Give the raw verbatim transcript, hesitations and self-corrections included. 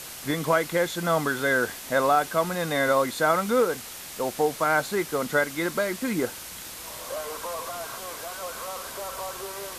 Didn't quite catch the numbers there. Had a lot coming in there though. You sounding good. Go four five six, gonna try to get it back to you.